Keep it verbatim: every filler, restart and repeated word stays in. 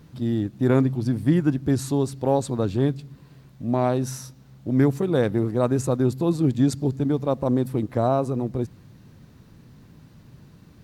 que tirando inclusive vida de pessoas próximas da gente, mas o meu foi leve. Eu agradeço a Deus todos os dias por ter meu tratamento foi em casa, não precisei